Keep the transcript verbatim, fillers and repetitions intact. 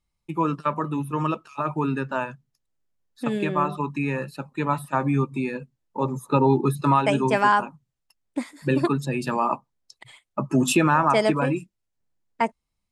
नहीं खोलता, पर दूसरों मतलब ताला खोल देता है। सबके पास हम्म। होती है, सबके पास चाबी होती है, और उसका रो इस्तेमाल भी सही रोज होता जवाब। है। बिल्कुल सही जवाब। अब पूछिए मैम, चलो आपकी फिर। बारी।